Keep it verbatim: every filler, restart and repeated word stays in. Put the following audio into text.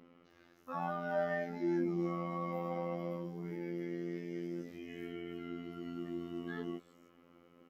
I belong with you.